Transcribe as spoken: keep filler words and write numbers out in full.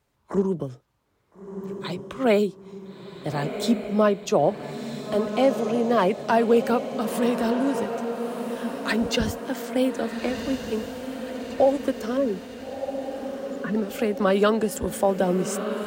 ruble. I pray that I'll keep my job, and every night I wake up afraid I'll lose it. I'm just afraid of everything, all the time. I'm afraid my youngest will fall down the stairs.